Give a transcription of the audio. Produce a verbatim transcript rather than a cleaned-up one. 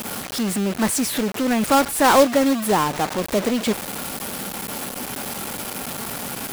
Kismi, ma si struttura in forza organizzata, portatrice